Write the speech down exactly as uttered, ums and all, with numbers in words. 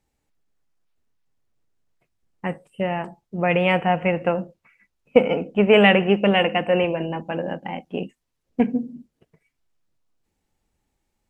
अच्छा, बढ़िया था फिर तो। किसी लड़की को लड़का तो नहीं बनना पड़ता था एटलीस्ट।